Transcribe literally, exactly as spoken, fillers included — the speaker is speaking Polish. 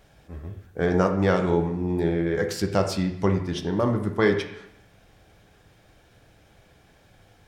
mhm. nadmiaru ekscytacji politycznej. Mamy wypowiedź